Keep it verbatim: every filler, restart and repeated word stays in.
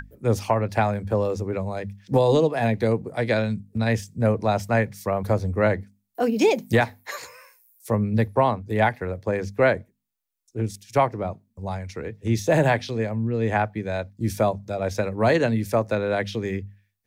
those hard Italian pillows that we don't like. Well, a little anecdote. I got a nice note last night from cousin Greg. Oh, you did? Yeah. From Nick Braun, the actor that plays Greg, who's who talked about The Lion Tree. He said, actually, I'm really happy that you felt that I said it right and you felt that it actually